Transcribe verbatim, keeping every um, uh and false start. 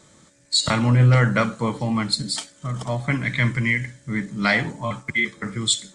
Salmonella dub performances are often accompanied with live or pre-produced